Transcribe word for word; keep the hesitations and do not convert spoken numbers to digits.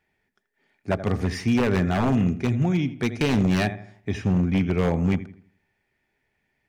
La profecía de Nahum, que es muy pequeña, es un libro muy